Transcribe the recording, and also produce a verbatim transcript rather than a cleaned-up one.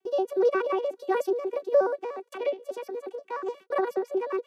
이게 충분히 다른 아이를 기여할 수 있는 그런 기여나 자료를 제시할 수 없는 상태니까 물어볼 수 없습니다만